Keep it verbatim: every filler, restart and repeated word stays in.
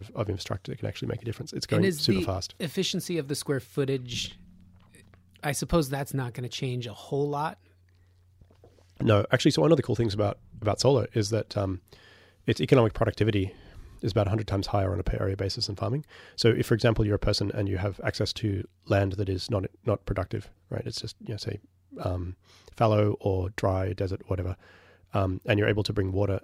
of infrastructure that can actually make a difference. It's going super fast. Efficiency of the square footage, I suppose that's not going to change a whole lot. No, actually, so one of the cool things about, about solar is that um, its economic productivity is about one hundred times higher on a per area basis than farming. So if, for example, you're a person and you have access to land that is not not productive, right? It's just, you know, say, um, fallow or dry desert, whatever, um, and you're able to bring water